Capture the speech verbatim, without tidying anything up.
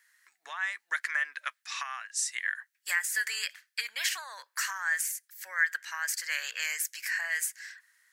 Why recommend a pause here? Yeah, so the initial cause for the pause today is because